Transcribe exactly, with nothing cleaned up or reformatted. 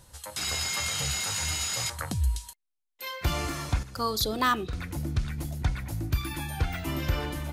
Câu số năm.